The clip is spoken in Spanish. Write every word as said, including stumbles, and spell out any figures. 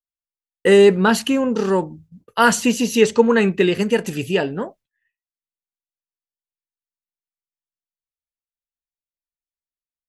Eh, más que un robot. Ah, sí, sí, sí, es como una inteligencia artificial, ¿no?